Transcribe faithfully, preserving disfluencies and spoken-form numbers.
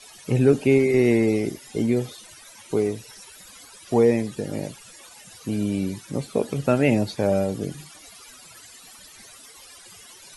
es lo que ellos pues pueden tener y nosotros también, o sea, de-